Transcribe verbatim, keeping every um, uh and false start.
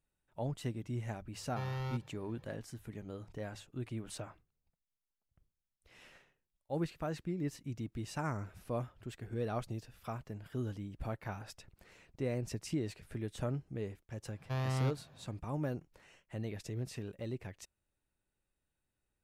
Og tjekke de her bizarre videoer ud, der altid følger med deres udgivelser. Og vi skal faktisk blive lidt i det bizarre, for du skal høre et afsnit fra Den Ridderlige podcast. Det er en satirisk føljeton med Patrick Lascelles som bagmand. Han lægger stemme til alle karakterer.